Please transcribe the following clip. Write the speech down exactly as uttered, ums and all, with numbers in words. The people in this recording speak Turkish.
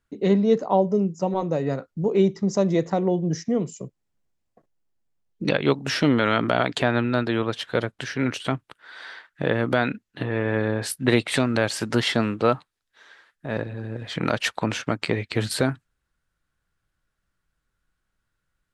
Ehliyet aldığın zaman da yani bu eğitim sence yeterli olduğunu düşünüyor musun? Ya yok, düşünmüyorum. Yani ben kendimden de yola çıkarak düşünürsem e, ben e, direksiyon dersi dışında, e, şimdi açık konuşmak gerekirse,